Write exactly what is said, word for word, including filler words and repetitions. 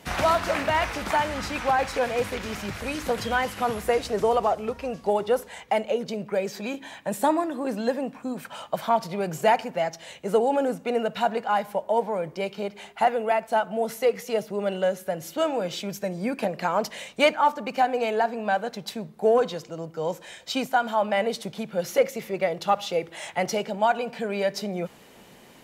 Welcome back to Tongue in Cheek right here on S A B C three. So tonight's conversation is all about looking gorgeous and aging gracefully. And someone who is living proof of how to do exactly that is a woman who's been in the public eye for over a decade, having racked up more sexiest women lists than swimwear shoots than you can count. Yet after becoming a loving mother to two gorgeous little girls, she somehow managed to keep her sexy figure in top shape and take a modeling career to new